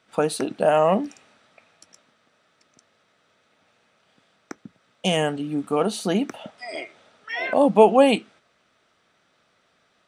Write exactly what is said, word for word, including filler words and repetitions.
place it down, and you go to sleep. Oh, but wait!